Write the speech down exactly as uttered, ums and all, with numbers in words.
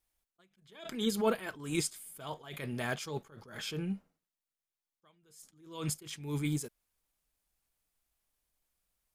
Like, the Japanese one at least felt like a natural progression from the Lilo and Stitch movies.